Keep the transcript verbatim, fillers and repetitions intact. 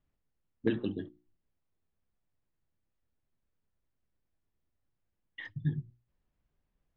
बिल्कुल बिल्कुल।